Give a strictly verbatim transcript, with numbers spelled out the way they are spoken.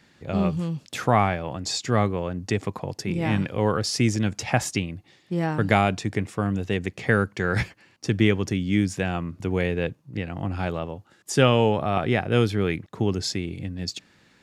of mm-hmm. trial and struggle and difficulty, yeah. and or a season of testing yeah. for God to confirm that they have the character to be able to use them the way that, you know, on a high level. So, uh, yeah, that was really cool to see in his